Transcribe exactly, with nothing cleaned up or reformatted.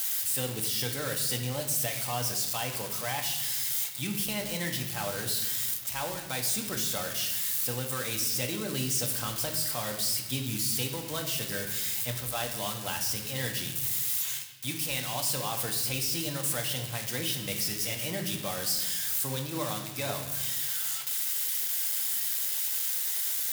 filled with sugar or stimulants that cause a spike or crash, UCAN energy powders, powered by superstarch, deliver a steady release of complex carbs to give you stable blood sugar and provide long-lasting energy. UCAN also offers tasty and refreshing hydration mixes and energy bars for when you are on the go.